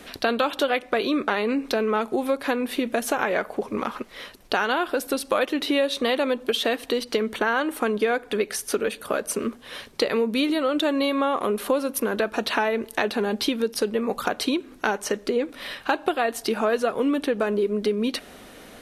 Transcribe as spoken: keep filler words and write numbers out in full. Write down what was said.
dann doch direkt bei ihm ein, denn Marc-Uwe kann viel besser Eierkuchen machen. Danach ist das Beuteltier schnell damit beschäftigt, den Plan von Jörg Dwix zu durchkreuzen. Der Immobilienunternehmer und Vorsitzender der Partei Alternative zur Demokratie, A Z D, hat bereits die Häuser unmittelbar neben dem Miet